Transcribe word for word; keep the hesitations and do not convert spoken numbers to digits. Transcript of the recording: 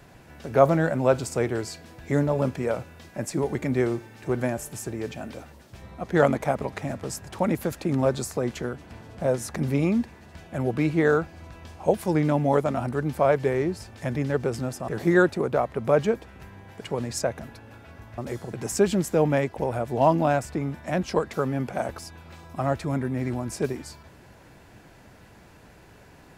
The governor and legislators here in Olympia and see what we can do to advance the city agenda. Up here on the Capitol campus, the twenty fifteen legislature has convened and will be here hopefully no more than one hundred five days, ending their business. They're here to adopt a budget the twenty-second. On April, the decisions they'll make will have long-lasting and short-term impacts on our two hundred eighty-one cities.